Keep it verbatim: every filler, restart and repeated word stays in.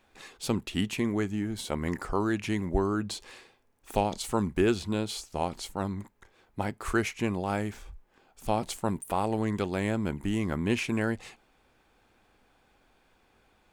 some teaching with you, some encouraging words, thoughts from business, thoughts from my Christian life, thoughts from following the Lamb and being a missionary.